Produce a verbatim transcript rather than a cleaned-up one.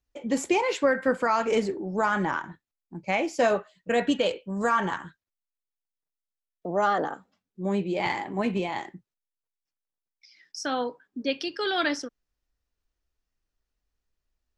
The Spanish word for frog is rana. Okay, so repite, rana. Rana. Muy bien, muy bien. So, ¿de qué color es?